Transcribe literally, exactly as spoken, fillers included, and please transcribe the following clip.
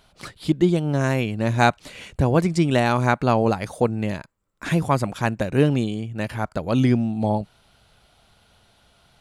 คิดได้ยังไงนะครับแต่ว่าจริงๆแล้วครับเราหลายคนเนี่ยให้ความสำคัญแต่เรื่องนี้นะครับแต่ว่าลืมมอง